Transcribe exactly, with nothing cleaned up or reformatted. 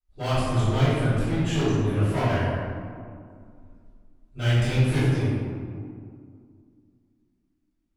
lost his wife and three children in a fire. nineteen fifty.